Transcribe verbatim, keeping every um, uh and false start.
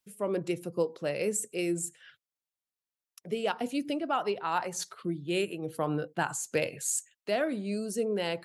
from a difficult place is the, if you think about the artist creating from the, that space, they're using their